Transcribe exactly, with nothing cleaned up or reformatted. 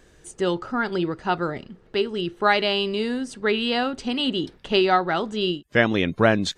Still currently recovering. Bailey, Friday News Radio ten eighty K R L D. Family and friends